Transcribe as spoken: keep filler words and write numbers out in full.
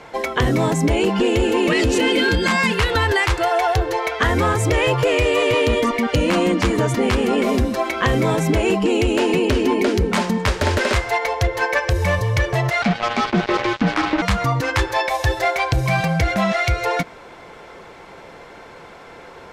I must make it. When you lie, you not let go. I must make it. In Jesus' name, I must make it.